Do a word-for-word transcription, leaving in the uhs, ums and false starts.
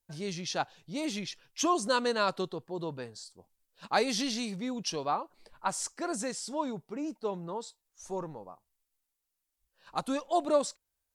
Ježiša. Ježiš, čo znamená toto podobenstvo? A Ježiš ich vyučoval a skrze svoju prítomnosť formoval. A tu je obrovský